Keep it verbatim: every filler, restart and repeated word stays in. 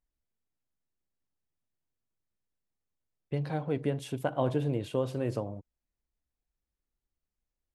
边开会边吃饭，哦，就是你说是那种